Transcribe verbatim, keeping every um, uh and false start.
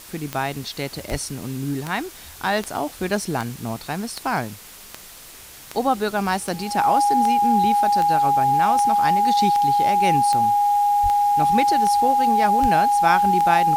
für die beiden Städte Essen und Mülheim als auch für das Land Nordrhein-Westfalen. Oberbürgermeister Dieter Aus dem Siepen lieferte darüber hinaus noch eine geschichtliche Ergänzung. Noch Mitte des vorigen Jahrhunderts waren die beiden